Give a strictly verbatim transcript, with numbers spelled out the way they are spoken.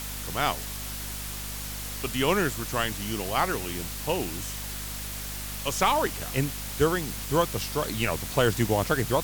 come out. But the owners were trying to unilaterally impose a salary cap. And during throughout the strike, you know, the players do go on strike. Throughout